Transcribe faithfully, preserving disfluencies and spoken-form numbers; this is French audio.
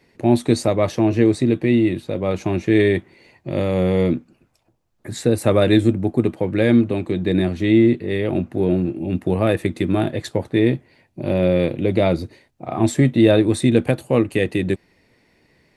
Je pense que ça va changer aussi le pays. Ça va changer, euh, ça, ça va résoudre beaucoup de problèmes donc d'énergie et on, pour- on, on pourra effectivement exporter euh, le gaz. Ensuite, il y a aussi le pétrole qui a été